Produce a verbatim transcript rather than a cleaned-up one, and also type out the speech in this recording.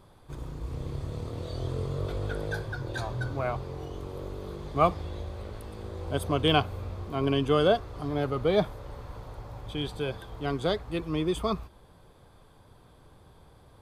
Oh, wow. Well, that's my dinner. I'm going to enjoy that. I'm going to have a beer. Cheers to young Zach getting me this one.